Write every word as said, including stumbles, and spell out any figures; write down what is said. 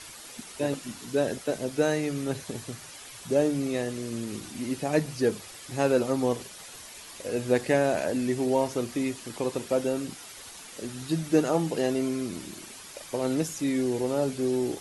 دايم دا دا دايم دايم يعني يتعجب هذا العمر، الذكاء اللي هو واصل فيه في كرة القدم جدا. أمر يعني طبعا ميسي ورونالدو